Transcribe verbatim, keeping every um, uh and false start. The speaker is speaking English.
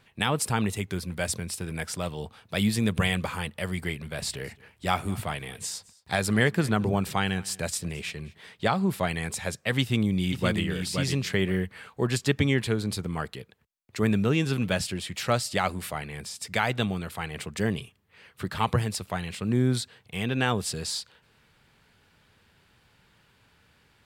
Now it's time to take those investments to the next level by using the brand behind every great investor, Yahoo Finance. As America's number one finance destination, Yahoo Finance has everything you need, whether you're a seasoned trader or just dipping your toes into the market. Join the millions of investors who trust Yahoo Finance to guide them on their financial journey. For comprehensive financial news and analysis,